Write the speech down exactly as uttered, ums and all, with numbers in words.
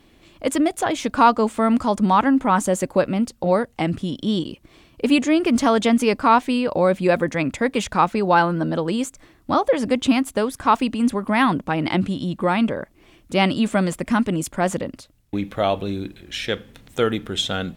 It's a mid-sized Chicago firm called Modern Process Equipment, or M P E. If you drink Intelligentsia coffee, or if you ever drank Turkish coffee while in the Middle East, well, there's a good chance those coffee beans were ground by an M P E grinder. Dan Ephraim is the company's president. We probably ship thirty percent